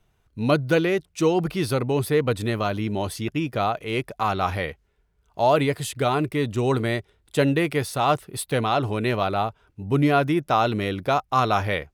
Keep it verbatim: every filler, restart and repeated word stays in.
مدّلے چوب کی ضربوں سے بجنے والی موسیقی کا ایک آلہ ہے اور یکشگان کے جوڑ میں چنڈے کے ساتھ استعمال ہونے والا بنیادی تال میل کا آلہ ہے۔